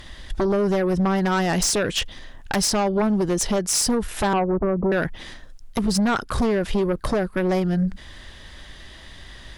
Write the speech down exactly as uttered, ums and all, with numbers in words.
Below there with mine eye I searched. I saw one with his head so foul with ordure, it was not clear if he were clerk or layman.